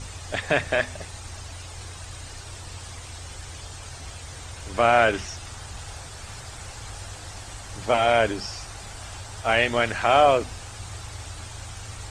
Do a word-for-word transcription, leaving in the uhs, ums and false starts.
Vários. Vários. A Amy Winehouse.